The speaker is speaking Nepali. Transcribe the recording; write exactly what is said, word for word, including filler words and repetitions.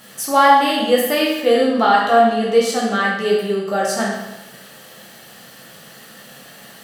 स्वालले यसै फिल्मबाट निर्देशनमा डेब्यू गर्छन्।